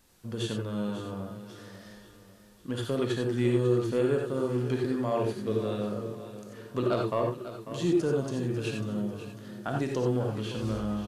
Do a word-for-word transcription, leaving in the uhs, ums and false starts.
باش ن- ما يخفالكش هاد لي الفريق بكري معروف بال- بالألقاب. جيت أنا تاني باش ن- عندي طموح باش ن-